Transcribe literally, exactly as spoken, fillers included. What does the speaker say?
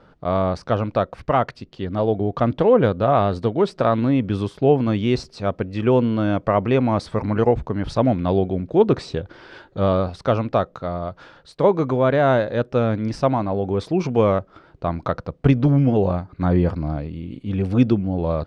скажем так, в практике налогового контроля, да, а с другой стороны, безусловно, есть определенная проблема с формулировками в самом налоговом кодексе. Скажем так, строго говоря, это не сама налоговая служба там как-то придумала, наверное, и, или выдумала